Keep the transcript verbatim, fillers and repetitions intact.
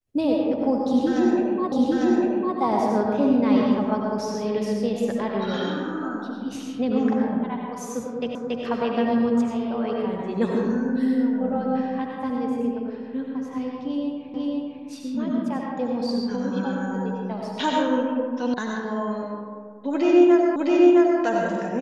ね、こうギリギリま、ギリギリまだその店内タバコ吸えるスペースあるのに、厳しいね、向かいからこう吸ってきて壁紙も茶色い感じのところあったんですけど、なんか最近閉まっちゃってもすごいショックでした。多分、その、あの、これにな、これになったんですかね。